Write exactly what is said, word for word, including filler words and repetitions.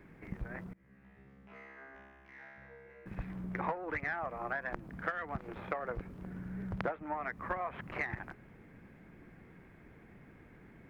holding out on it, and Kerwin sort of doesn't want to cross cannon.